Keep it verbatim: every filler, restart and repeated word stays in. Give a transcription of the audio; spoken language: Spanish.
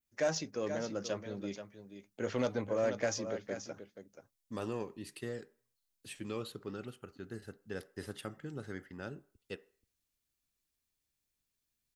casi todo casi menos la Champions, menos League. la Champions League. Pero fue una temporada, fue una casi, temporada perfecta. casi perfecta. Mano, y es que si uno se pone los partidos de esa, de, la- de esa Champions, la semifinal, eh,